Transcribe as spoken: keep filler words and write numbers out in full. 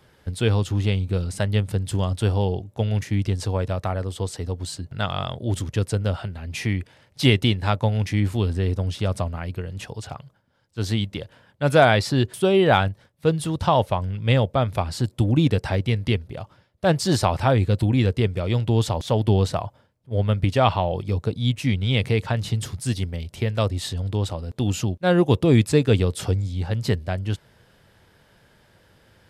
最后出现一个三间分租啊，最后公共区域电池坏掉，大家都说谁都不是，那屋主就真的很难去界定他公共区域附的这些东西要找哪一个人求偿，这是一点。那再来是，虽然分租套房没有办法是独立的台电电表，但至少它有一个独立的电表，用多少收多少，我们比较好有个依据，你也可以看清楚自己每天到底使用多少的度数。那如果对于这个有存疑，很简单，就是